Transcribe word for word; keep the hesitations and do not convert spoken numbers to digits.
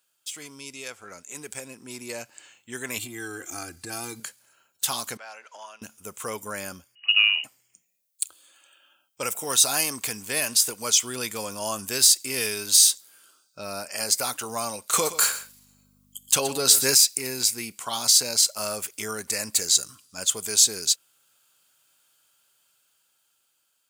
mainstream media, I've heard on independent media. You're going to hear uh, Doug talk about it on the program. But of course, I am convinced that what's really going on, this is, uh, as Doctor Ronald Cook told us, this is the process of irredentism. That's what this is.